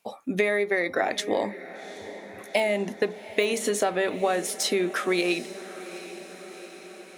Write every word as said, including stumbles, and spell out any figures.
very, very gradual. And the basis of it was to create